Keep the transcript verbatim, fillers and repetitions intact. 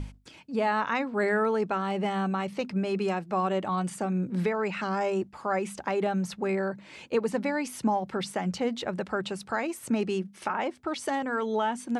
Yeah, I rarely buy them. I think maybe I've bought it on some very high-priced items where it was a very small percentage of the purchase price, maybe five percent or less in the